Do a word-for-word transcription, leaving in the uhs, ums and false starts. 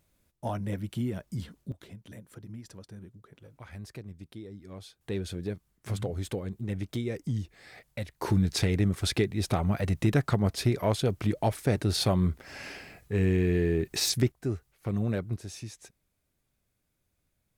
og navigere i ukendt land, for det meste var stadigvæk ukendt land. Og han skal navigere i også, David, så jeg forstår mm. historien, navigere i at kunne tale med forskellige stammer. Er det det, der kommer til også at blive opfattet som øh, svigtet for nogle af dem til sidst?